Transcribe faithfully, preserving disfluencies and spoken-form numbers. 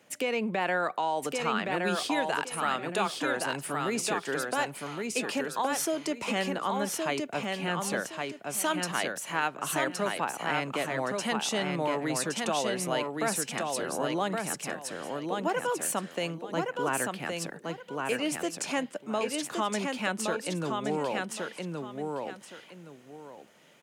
It's getting better all the time. And we hear that from doctors and from researchers, but it can also depend on the type of cancer. Some types have a higher profile and get more attention, more research dollars like breast cancer or lung cancer. What about something like bladder cancer? It is the tenth most common cancer in the world.